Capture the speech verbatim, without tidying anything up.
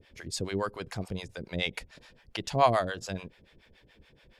So we work with companies that make guitars and